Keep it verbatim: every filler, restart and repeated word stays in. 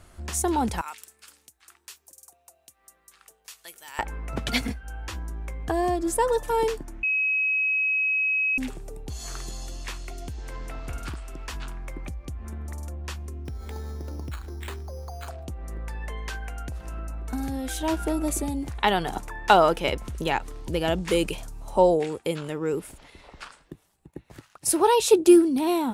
some on top. Like that. uh, does that look fine? Uh, should I fill this in? I don't know. Oh, okay. Yeah, they got a big hole in the roof. So what I should do now